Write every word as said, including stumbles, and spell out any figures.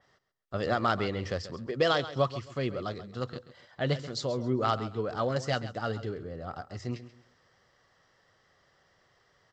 I think that might be an interesting, a bit like Rocky three, but like look at a different sort of route how they go it. I want to see how they how they do it really. It's interesting.